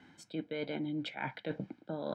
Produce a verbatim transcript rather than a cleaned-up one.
stupid and intractable